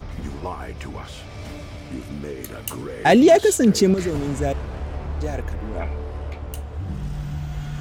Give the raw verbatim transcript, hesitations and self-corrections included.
Ali ya kasance mazaunin jihar Kaduna.